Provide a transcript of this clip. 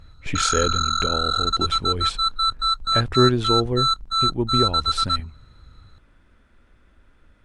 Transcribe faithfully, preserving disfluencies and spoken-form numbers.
she said in a dull, hopeless voice. "After it is over, it will be all the same."